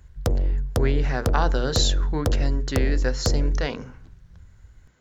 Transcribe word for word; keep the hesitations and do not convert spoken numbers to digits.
We have others who can do the same thing.